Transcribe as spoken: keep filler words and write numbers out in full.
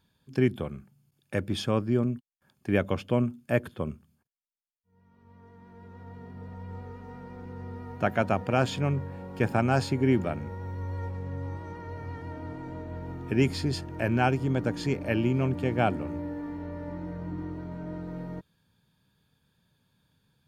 Τρίτον, επεισόδιον τριακοστών έκτον. Τα καταπράσινον και θανάσι γρήβαν. Ρήξεις ενάργη μεταξύ Ελλήνων και Γάλλων.